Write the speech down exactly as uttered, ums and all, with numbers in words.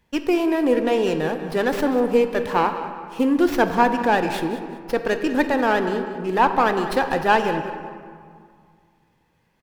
एतेन निर्णयेन जनसमूहे तथा हिन्दुसभाधिकारिषु च प्रतिभटनानि विलापानि च अजायन्त।